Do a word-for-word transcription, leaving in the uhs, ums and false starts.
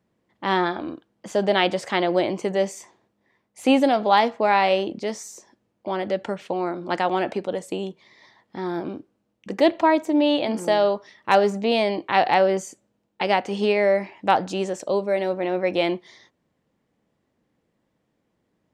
Um, so then I just kind of went into this season of life where I just wanted to perform. Like I wanted people to see um, the good parts of me. And mm-hmm. so I was being, I, I was, I got to hear about Jesus over and over and over again.